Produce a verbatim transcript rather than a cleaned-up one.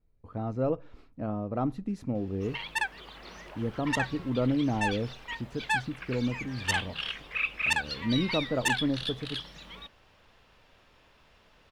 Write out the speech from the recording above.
docházel. V rámci té smlouvy je tam taky udaný nájezd třicet tisíc kilometrů za rok. Není tam teda úplně specifický